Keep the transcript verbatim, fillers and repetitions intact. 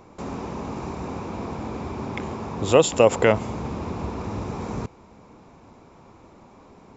заставка